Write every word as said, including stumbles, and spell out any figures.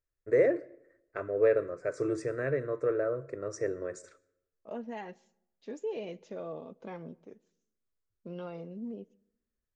a movernos, a solucionar en otro lado que no sea el nuestro. O sea, s- yo sí he hecho trámites, no en mis.